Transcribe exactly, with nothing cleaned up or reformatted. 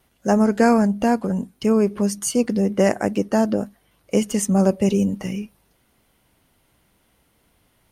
La morgaŭan tagon tiuj postsignoj de agitado estis malaperintaj.